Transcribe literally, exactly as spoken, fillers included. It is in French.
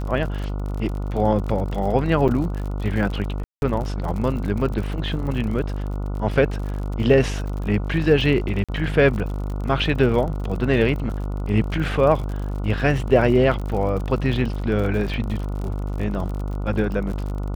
rien. Et pour en, pour, pour en revenir au loup, j'ai vu un truc étonnant, c'est leur mode, le mode de fonctionnement d'une meute. En fait, ils laissent les plus âgés et les plus faibles marcher devant pour donner le rythme, et les plus forts, ils restent derrière pour euh, protéger le, le, la suite du troupeau. C'est énorme, pas de, de la meute.